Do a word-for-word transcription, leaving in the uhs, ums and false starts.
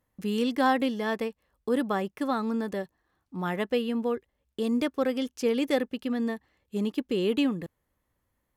Wheel guard ഇല്ലാതെ ഒരു bike വാങ്ങുന്നത് മഴ പെയ്യുമ്പോൾ എൻറെ പുറകിൽ ചെളി തെറിപ്പിക്കുമെന്ന് എനിക്ക് പേടിയുണ്ട്.